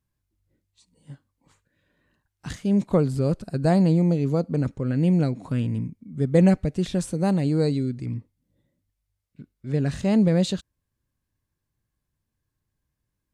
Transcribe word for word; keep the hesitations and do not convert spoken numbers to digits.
שנייה. אך עם כל זאת, עדיין היו מריבות בין הפולנים לאוקראינים, ובין הפטיש לסדן היו היהודים. ולכן במשך